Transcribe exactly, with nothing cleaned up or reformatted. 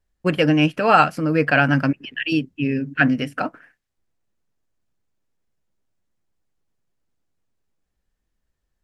降りたくない人は、その上からなんか見てたりっていう感じですか？